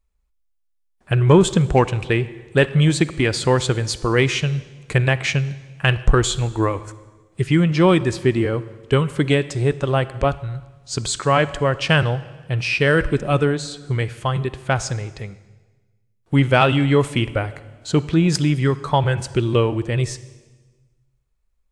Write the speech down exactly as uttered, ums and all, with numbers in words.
And most importantly, let music be a source of inspiration, connection, and personal growth. If you enjoyed this video, don't forget to hit the like button, subscribe to our channel, and share it with others who may find it fascinating. We value your feedback, so please leave your comments below with any